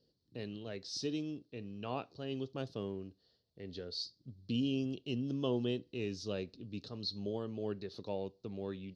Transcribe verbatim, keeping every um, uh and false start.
and like sitting and not playing with my phone and just being in the moment is like, it becomes more and more difficult the more you